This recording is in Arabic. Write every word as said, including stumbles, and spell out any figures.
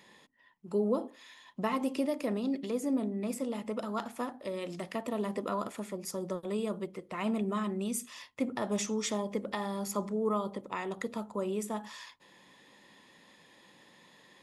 جوه. بعد كده كمان لازم الناس اللي هتبقى واقفة، آه، الدكاترة اللي هتبقى واقفة في الصيدلية بتتعامل مع الناس، تبقى بشوشة، تبقى صبورة، تبقى علاقتها كويسة.